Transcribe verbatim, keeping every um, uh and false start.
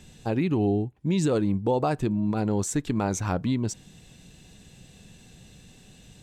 هری رو میذاریم بابت مناسک مذهبی مثل